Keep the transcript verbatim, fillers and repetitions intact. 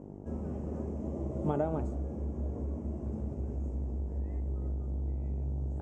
Mana mas?